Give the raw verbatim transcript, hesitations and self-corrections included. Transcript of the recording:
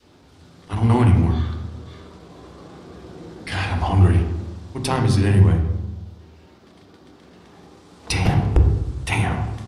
I don't know anymore. God, I'm hungry. What time is it anyway?